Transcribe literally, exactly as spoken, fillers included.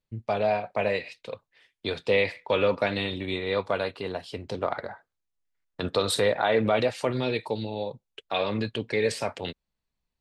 para, para esto. Y ustedes colocan el video para que la gente lo haga. Entonces, hay varias formas de cómo, a dónde tú quieres apuntar.